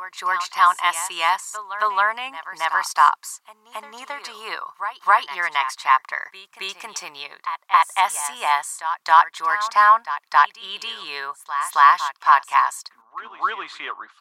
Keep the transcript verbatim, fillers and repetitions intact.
Georgetown S C S, the learning never stops, and neither do you. Write your next chapter. Be continued at s c s dot georgetown dot e d u slash podcast. Really see it reflect.